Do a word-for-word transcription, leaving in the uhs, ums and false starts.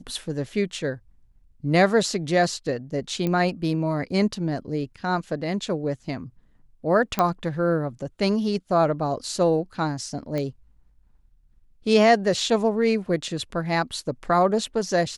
for the future, never suggested that she might be more intimately confidential with him or talk to her of the thing he thought about so constantly. He had the chivalry which is perhaps the proudest possession